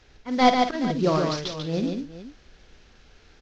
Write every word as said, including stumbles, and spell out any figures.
And that friend of yours came in.